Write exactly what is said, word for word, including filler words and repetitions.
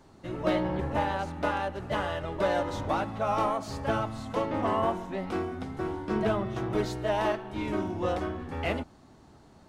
When you pass by the diner where the squad car stops for coffee, don't you wish that you were any